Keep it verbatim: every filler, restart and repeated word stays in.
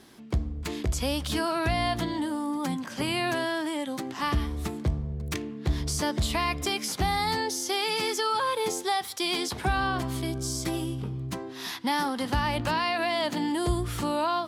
Take your revenue and clear a little path. Subtract expenses, what is left is profit. See, now divide by revenue for all